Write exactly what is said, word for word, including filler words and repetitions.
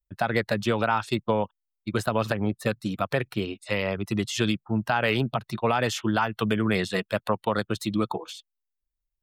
il target geografico di questa vostra iniziativa? Perché eh, avete deciso di puntare in particolare sull'Alto Bellunese per proporre questi due corsi?